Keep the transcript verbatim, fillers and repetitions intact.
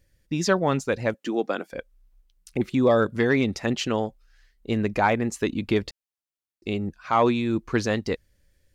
These are ones that have dual benefit. If you are very intentional in the guidance that you give, to, in how you present it,